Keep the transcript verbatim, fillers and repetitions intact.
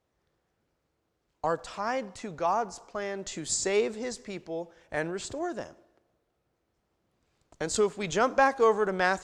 are tied to God's plan to save His people and restore them. And so if we jump back over to Matthew